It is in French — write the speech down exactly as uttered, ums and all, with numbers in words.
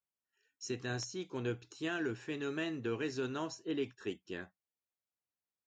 C'est ainsi qu'on obtient le phénomène de résonance électrique.